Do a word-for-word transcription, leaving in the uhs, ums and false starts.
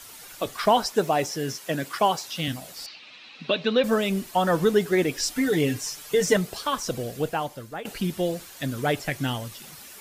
across devices and across channels. But delivering on a really great experience is impossible without the right people and the right technology.